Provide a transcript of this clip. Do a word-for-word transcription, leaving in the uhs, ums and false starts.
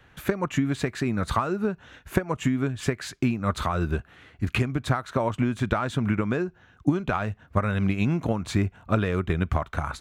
femogtyve seks enogtredive, femogtyve seks enogtredive. Et kæmpe tak skal også lyde til dig, som lytter med. Uden dig var der nemlig ingen grund til at lave denne podcast.